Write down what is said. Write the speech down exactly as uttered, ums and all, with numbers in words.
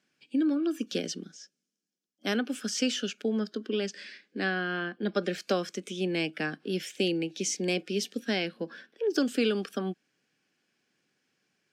είναι μόνο δικές μας. Εάν αποφασίσω, ας πούμε, αυτό που λες, να, να παντρευτώ αυτή τη γυναίκα, η ευθύνη και οι συνέπειες που θα έχω, δεν είναι των φίλων που θα μου